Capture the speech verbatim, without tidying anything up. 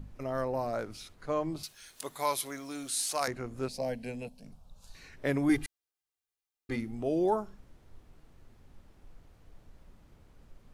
in our lives comes because we lose sight of this identity. And we try to be more